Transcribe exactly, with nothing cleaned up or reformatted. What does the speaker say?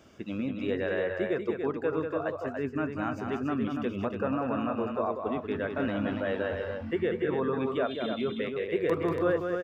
Free में दिया जा रहा है। ठीक है, तो कोड का दोस्तों अच्छे से देखना, ध्यान से देखना, मिस्टेक मत करना, वरना दोस्तों आपको भी फ्री डाटा नहीं मिल पाएगा। ठीक है, फिर बोलोगे कि आपकी वीडियो फेक है। ठीक है, तो दोस्तों